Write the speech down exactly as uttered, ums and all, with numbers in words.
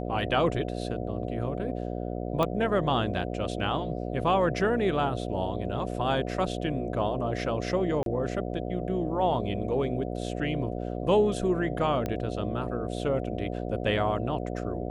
"I doubt it," said Don Quixote, "but never mind that just now. If our journey lasts long enough, I trust in God I shall show your worship that you do wrong in going with the stream of those who regard it as a matter of certainty that they are not true."